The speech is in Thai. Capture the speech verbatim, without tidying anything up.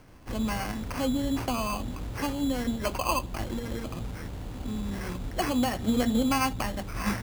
จะมาแค่ยื่นซองให้เงินแล้วก็ออกไปเลยหรอแต่ทำแบบนี้มันไม่มากไปนะคะ